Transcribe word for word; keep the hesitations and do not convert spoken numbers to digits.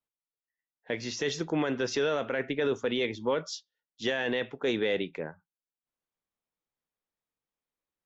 Existeix documentació de la pràctica d'oferir exvots ja en època ibèrica.